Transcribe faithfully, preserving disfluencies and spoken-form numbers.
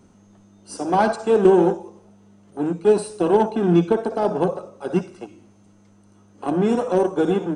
समाज के लोग, उनके स्तरों की निकटता बहुत अधिक थी। अमीर और गरीब